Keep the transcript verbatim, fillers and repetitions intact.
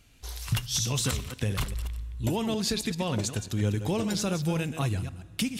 Soseltele. Luonnollisesti valmistettu jo yli kolmensadan vuoden ajan. Kick